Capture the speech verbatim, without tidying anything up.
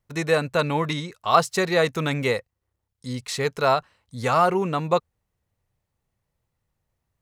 ತೆರ್ದಿದೆ ಅಂತ ನೋಡಿ ಆಶ್ಚರ್ಯ ಆಯ್ತು ನಂಗೆ. ಈ ಕ್ಷೇತ್ರ ಯಾರೂ ನಂಬಕ್